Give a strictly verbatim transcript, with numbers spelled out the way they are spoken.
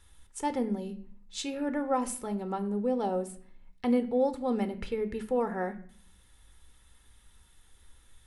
Suddenly, she heard a rustling among the willows, and an old woman appeared before her.